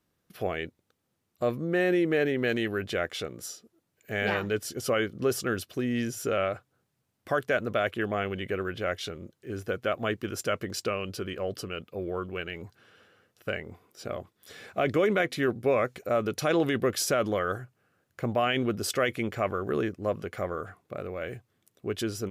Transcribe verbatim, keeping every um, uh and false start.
point of many, many, many rejections. And yeah. it's so I, listeners, please uh, park that in the back of your mind when you get a rejection, is that that might be the stepping stone to the ultimate award-winning thing. So uh, going back to your book, uh, the title of your book, Settler, combined with the striking cover, really love the cover, by the way, which is an